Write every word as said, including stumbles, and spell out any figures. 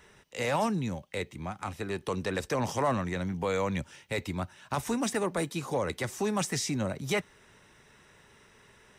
αιώνιο αίτημα, αν θέλετε των τελευταίων χρόνων, για να μην πω αιώνιο αίτημα, αφού είμαστε ευρωπαϊκή χώρα και αφού είμαστε σύνορα, γιατί